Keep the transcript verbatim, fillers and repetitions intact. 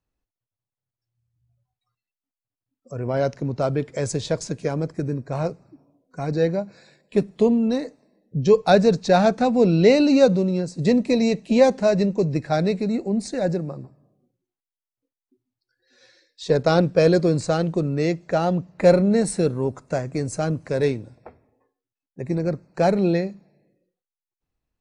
और रिवायात के मुताबिक ऐसे शख्स क़यामत के दिन कहा कहा जाएगा कि तुमने जो अजर चाहा था वो ले लिया दुनिया से, जिनके लिए किया था, जिनको दिखाने के लिए, उनसे अजर मांगो। शैतान पहले तो इंसान को नेक काम करने से रोकता है कि इंसान करे ही ना, लेकिन अगर कर ले